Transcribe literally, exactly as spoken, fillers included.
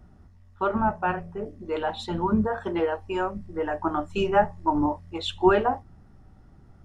Forma parte de la segunda generación de la conocida como Escuela